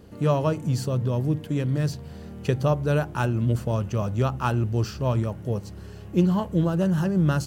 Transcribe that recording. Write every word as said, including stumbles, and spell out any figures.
یا آقای عیسی داوود توی مصر کتاب داره المفاجات یا البشرا یا قدس. اینها اومدن همین